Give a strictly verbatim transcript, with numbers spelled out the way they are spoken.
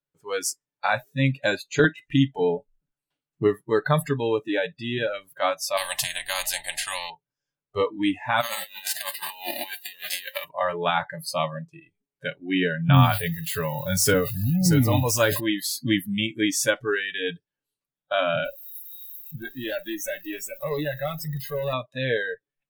was, I think as church people, we're, we're comfortable with the idea of God's sovereignty, that God's in control, but we haven't been as comfortable with the idea of our lack of sovereignty, that we are not in control. And so, mm. so it's almost like we've, we've neatly separated, uh, th- yeah, these ideas that, oh yeah, God's in control out there.